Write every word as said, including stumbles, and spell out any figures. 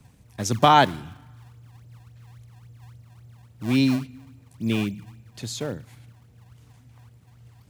as a body, we need to serve.